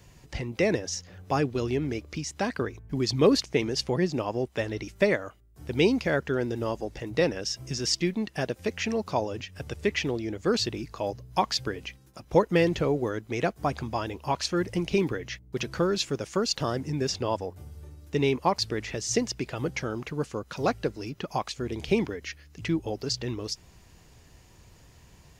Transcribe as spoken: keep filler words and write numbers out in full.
Pendennis by William Makepeace Thackeray, who is most famous for his novel Vanity Fair. The main character in the novel Pendennis is a student at a fictional college at the fictional university called Oxbridge, a portmanteau word made up by combining Oxford and Cambridge, which occurs for the first time in this novel. The name Oxbridge has since become a term to refer collectively to Oxford and Cambridge, the two oldest and most